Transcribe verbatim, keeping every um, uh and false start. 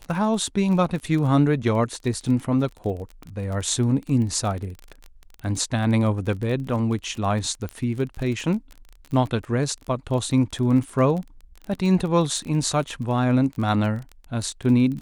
The house being but a few hundred yards distant from the court, they are soon inside it, and standing over the bed on which lies the fevered patient, not at rest but tossing to and fro, at intervals in such violent manner as to need